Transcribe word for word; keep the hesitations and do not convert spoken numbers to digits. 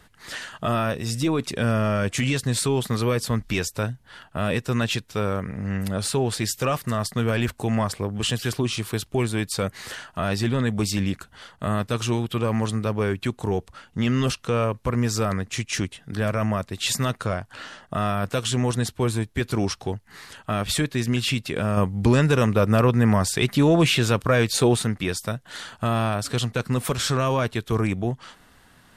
Сделать чудесный соус, называется он песто. Это, значит, соус из трав на основе оливкового масла. В большинстве случаев используется зеленый базилик. Также туда можно добавить укроп, немножко пармезана, чуть-чуть для аромата, чеснока. Также можно использовать петрушку. Все это измельчить блендером до однородной массы. Эти овощи заправить соусом песто, скажем так, нафаршировать эту рыбу.